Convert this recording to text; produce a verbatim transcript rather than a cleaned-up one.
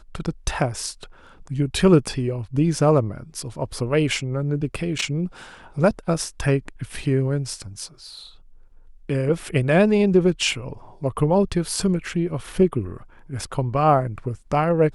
to the test the utility of these elements of observation and indication, let us take a few instances. If in any individual locomotive symmetry of figure is combined with direct